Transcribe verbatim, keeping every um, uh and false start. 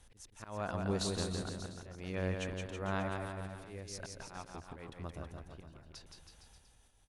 Its power and wisdom and demiurge which derive from the fierce and powerful Great Mother Tiamat.